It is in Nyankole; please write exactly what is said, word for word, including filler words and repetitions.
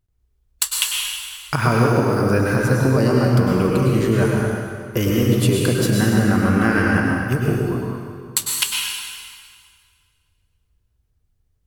ahabw'okubanza nihaza kubayo amatondo g'enjura eine ebicweka kinaana na munaana by'okugwa.